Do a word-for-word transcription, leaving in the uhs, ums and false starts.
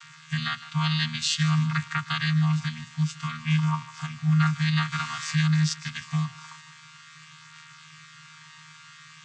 En la actual emisión rescataremos del injusto olvido algunas de las grabaciones que dejó